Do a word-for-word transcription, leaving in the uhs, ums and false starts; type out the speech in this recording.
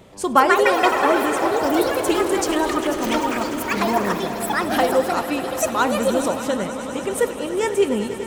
So by the end of all this, वो करीब तीन से छह लाख रुपया कमा कर वापस इंडिया आ गया। भाई लोग काफ़ी स्मार्ट बिजनेस ऑप्शन है, लेकिन सिर्फ इंडियंस ही नहीं,